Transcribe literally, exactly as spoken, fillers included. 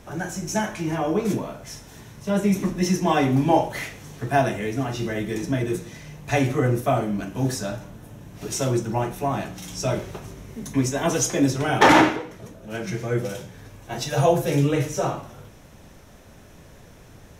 And that's exactly how a wing works. So as these, this is my mock propeller here. It's not actually very good. It's made of paper and foam and balsa, but so is the Wright Flyer. So as I spin this around, I don't trip over, actually the whole thing lifts up.